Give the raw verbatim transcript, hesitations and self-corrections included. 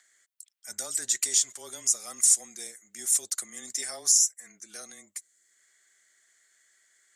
Adult education programs are run from the Beaufort Community House and Learning